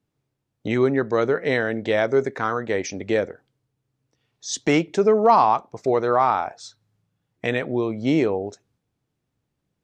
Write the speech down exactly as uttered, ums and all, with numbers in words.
You and your brother Aaron gather the congregation together. Speak to the rock before their eyes, and it will yield